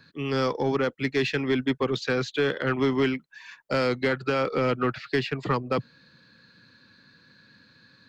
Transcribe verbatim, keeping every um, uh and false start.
uh, our application will be processed and we will uh, get the uh, notification from the